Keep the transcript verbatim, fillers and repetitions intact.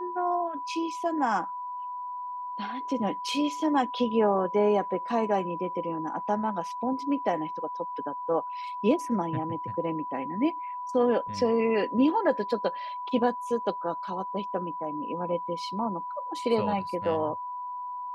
の小さな、なんていうの、小さな企業でやっぱり海外に出てるような頭がスポンジみたいな人がトップだと、イエスマンやめてくれみたいなね。そういう、うん、そういう、日本だとちょっと奇抜とか変わった人みたいに言われてしまうのかもしれないけど、